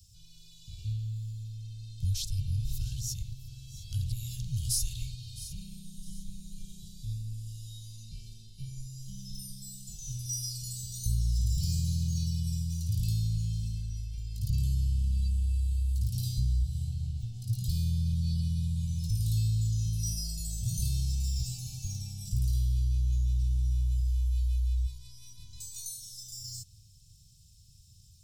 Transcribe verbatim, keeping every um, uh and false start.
مجتبی فرزی، علی ناصری.